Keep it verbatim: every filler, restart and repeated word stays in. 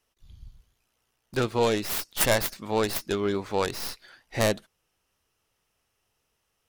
The voice, chest voice, the real voice, head